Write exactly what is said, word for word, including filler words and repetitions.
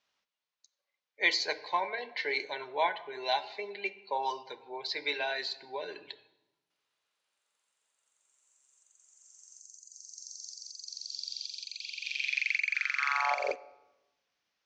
It's a commentary on what we laughingly call the civilized world.